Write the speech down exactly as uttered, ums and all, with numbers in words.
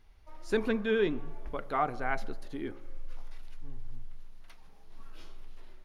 Simply doing what God has asked us to do.